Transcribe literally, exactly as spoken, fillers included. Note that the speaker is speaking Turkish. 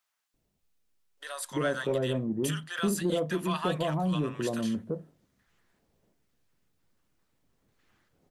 Biraz Biraz kolaydan gideyim. kolaydan gideyim. Türk lirası Türk ilk lirası defa ilk hangi defa yıl hangi yıl kullanılmıştır? kullanılmıştır?